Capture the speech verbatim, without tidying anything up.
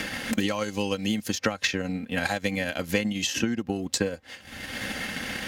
the oval and the infrastructure, and you know having a, a venue suitable to